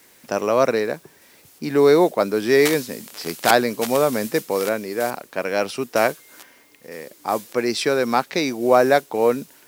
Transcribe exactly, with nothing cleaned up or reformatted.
la barrera, y luego cuando lleguen, se, se instalen cómodamente, podrán ir a cargar su tag eh, a precio además que iguala con